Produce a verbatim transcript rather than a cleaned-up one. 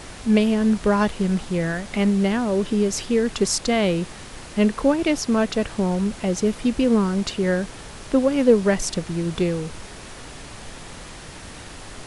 Man brought him here, and now he is here to stay, and quite as much at home as if he belonged here, the way the rest of you do."